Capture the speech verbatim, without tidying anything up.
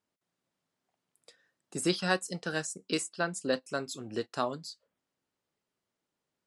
Die Sicherheitsinteressen Estlands, Lettlands und Litauens?